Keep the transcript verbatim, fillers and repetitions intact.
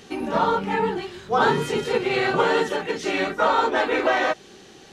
Caroling, one seems to hear words of good cheer from everywhere.